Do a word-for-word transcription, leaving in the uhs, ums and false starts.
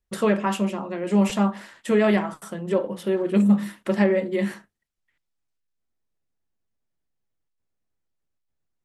特别怕受伤，我感觉这种伤就要养很久，所以我就不太愿意。